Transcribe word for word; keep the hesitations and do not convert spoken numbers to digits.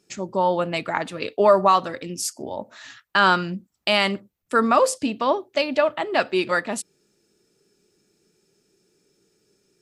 goal when they graduate or while they're in school. Um, and for most people, they don't end up being orchestral